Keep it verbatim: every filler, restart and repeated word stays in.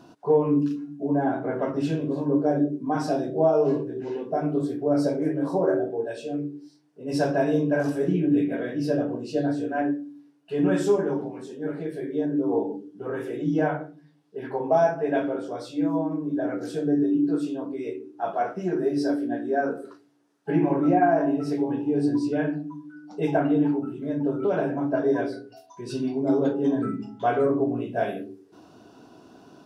con una repartición y con un local más adecuado, donde por lo tanto se pueda servir mejor a la población en esa tarea intransferible que realiza la Policía Nacional, que no es solo, como el señor jefe bien lo, lo refería, el combate, la persuasión y la represión del delito, sino que a partir de esa finalidad primordial y de ese cometido esencial, es también el cumplimiento de todas las demás tareas que sin ninguna duda tienen valor comunitario.